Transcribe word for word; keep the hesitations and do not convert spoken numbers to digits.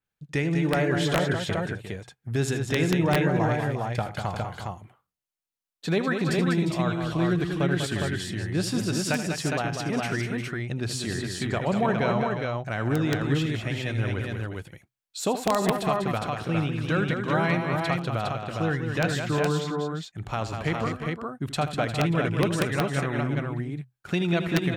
Daily Writer Starter, Starter Kit. Visit daily writer life dot com. Today we're continuing our Clear the Clutter series. This is the second to last entry in this series. We've got one more to go, and I really appreciate hanging in there with me. So far we've talked about cleaning dirt and grime, we've talked about clearing desk drawers and piles of paper, we've talked about getting rid of books that you're not going to read, cleaning up your